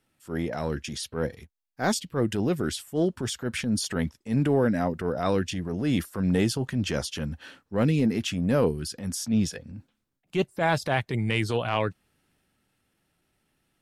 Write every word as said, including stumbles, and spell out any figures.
free allergy spray. Astepro delivers full prescription-strength indoor and outdoor allergy relief from nasal congestion, runny and itchy nose, and sneezing. Get fast-acting nasal allergy